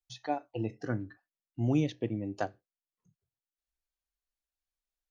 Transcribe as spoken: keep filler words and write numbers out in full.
música electrónica, muy experimental.